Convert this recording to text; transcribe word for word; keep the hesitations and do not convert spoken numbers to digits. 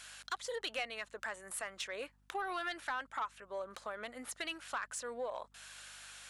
Up to the beginning of the present century, poor women found profitable employment in spinning flax or wool.